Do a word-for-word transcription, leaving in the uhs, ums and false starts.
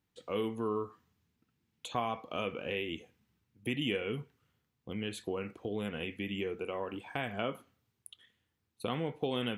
over top of a video. Let me just go ahead and pull in a video that I already have. So I'm going to pull in a